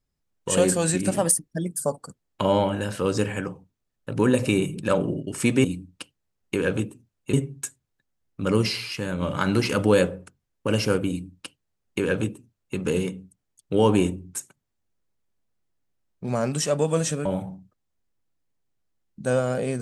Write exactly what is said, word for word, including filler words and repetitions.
شوية طيب فوازير تافهة دي. بس بتخليك تفكر. اه لا، فوازير حلو. طب بقول لك ايه، لو في بيت يبقى بيت بيت ملوش ما عندوش ابواب ولا شبابيك، يبقى بيت يبقى ايه؟ هو بيت. وما عندوش أبواب ولا شبابيك. اه. ده ايه